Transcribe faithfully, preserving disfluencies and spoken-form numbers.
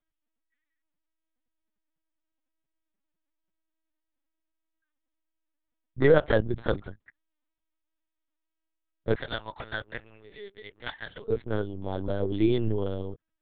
دي بقى بتاعت بيت خالتك. فاكر لما كنا بن- إن إحنا وقفنا مع المقاولين و...